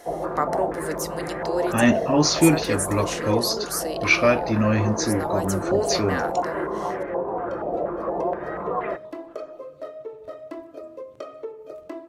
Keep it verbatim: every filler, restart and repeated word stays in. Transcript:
Ein ausführlicher Blogpost beschreibt die neu hinzugekommenen Funktionen.